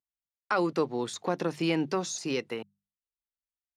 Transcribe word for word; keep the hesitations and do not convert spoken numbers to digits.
Autobús cuatrocientos siete.